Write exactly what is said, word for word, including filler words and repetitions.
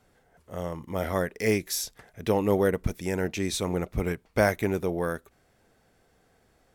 Um, my heart aches. I don't know where to put the energy, so I'm going to put it back into the work.